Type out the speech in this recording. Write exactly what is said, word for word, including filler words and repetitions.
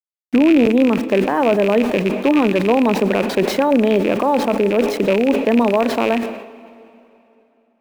Juuni viimastel päevadel aitasid tuhanded loomasõbrad sotsiaalmeedia kaasabil otsida uut ema Varsale.